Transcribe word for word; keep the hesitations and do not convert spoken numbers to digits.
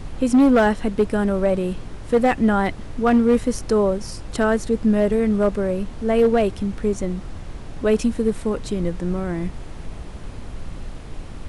His new life had begun already, for that night one Rufus Dawes, charged with murder and robbery, lay awake in prison, waiting for the fortune of the morrow.